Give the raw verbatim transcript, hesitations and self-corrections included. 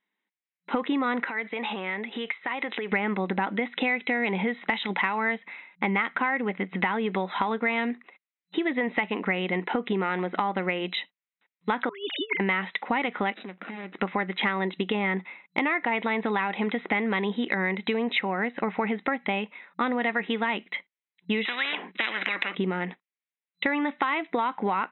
Pokemon cards in hand, he excitedly rambled about this character and his special powers, and that card with its valuable hologram. He was in second grade, and Pokemon was all the rage. Luckily, he amassed quite a collection of cards before the challenge began, and our guidelines allowed him to spend money he earned doing chores or for his birthday on whatever he liked. Usually, that was more Pokemon. During the five-block walk